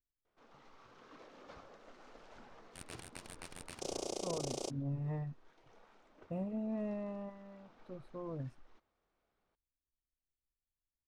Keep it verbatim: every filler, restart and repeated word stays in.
そうですね。えーっと、そうです。